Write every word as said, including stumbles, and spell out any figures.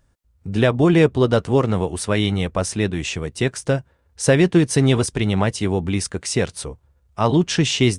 Для более плодотворного усвоения последующего текста советуется не воспринимать его близко к сердцу, а лучше счесть